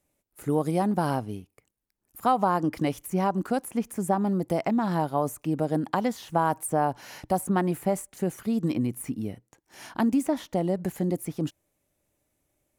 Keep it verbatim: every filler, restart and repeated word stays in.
Florian Warweg. Frau Wagenknecht, Sie haben kürzlich zusammen mit der Emma-Herausgeberin Alice Schwarzer das Manifest für Frieden initiiert. An dieser Stelle befindet sich im